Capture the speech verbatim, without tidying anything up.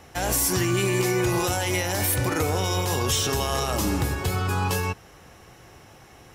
Счастливая в прошлом.